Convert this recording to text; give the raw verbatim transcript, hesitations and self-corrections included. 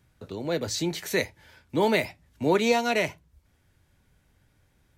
だと思えば辛気くせえ。飲め、盛り上がれ。